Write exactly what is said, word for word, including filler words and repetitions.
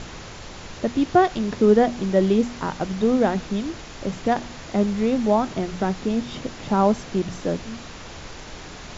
the people included in the list are Abdul Rahim Ishak Audrey Wong and Franklin Charles Gimson